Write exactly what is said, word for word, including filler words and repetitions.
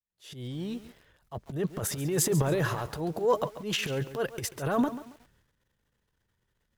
छी, अपने पसीने से भरे हाथों को अपनी शर्ट पर इस तरह मत।